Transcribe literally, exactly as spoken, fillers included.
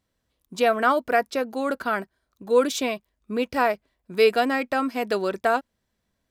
जेवणा उपरांतचें गोड खाण, गोडशें, मिठाय, वेगन आयटम हें दवरता ?